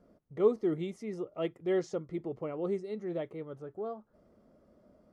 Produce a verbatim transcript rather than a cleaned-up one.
go through, he sees, like, there's some people point out, well, he's injured that game. It's like, well,